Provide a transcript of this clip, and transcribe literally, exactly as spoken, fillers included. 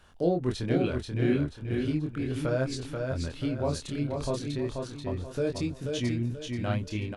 All Britain knew that he would be the first, and that he was to be deposited on the thirteenth of June, nineteen